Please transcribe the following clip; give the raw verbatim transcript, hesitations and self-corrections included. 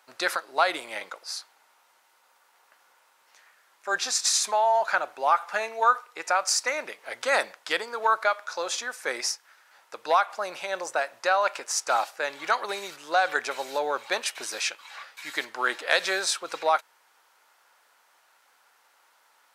and different lighting angles. For just small kind of block plane work, it's outstanding. Again, getting the work up close to your face, the block plane handles that delicate stuff, and you don't really need leverage of a lower bench position. You can break edges with the block